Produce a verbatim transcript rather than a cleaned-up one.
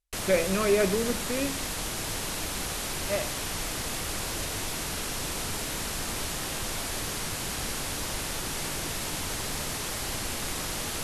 Cioè noi adulti eh,